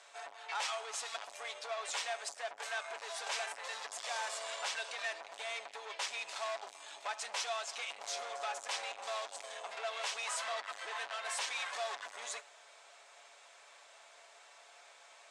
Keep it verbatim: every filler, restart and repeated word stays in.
I always hit my free throws, you never stepping up, but it's a blessing in disguise. I'm looking at the game through a peephole, watching jaws getting chewed by some Nemos. I'm blowing weed smoke, living on a speedboat, music.